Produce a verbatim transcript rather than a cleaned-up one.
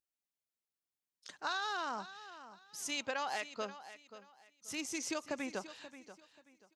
Ah! Sì, però ecco sì, sì, sì, ho capito.